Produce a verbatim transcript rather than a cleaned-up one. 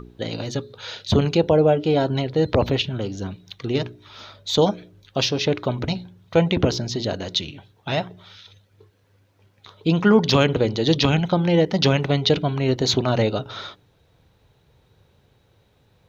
रहेगा। ये सब सुन के पढ़ बार के याद नहीं रहते, प्रोफेशनल एग्जाम। क्लियर। सो एसोसिएट कंपनी ट्वेंटी परसेंट से ज़्यादा चाहिए। आया। इंक्लूड जॉइंट वेंचर, जो जॉइंट कंपनी रहते हैं, जॉइंट वेंचर कंपनी रहते हैं, सुना रहेगा।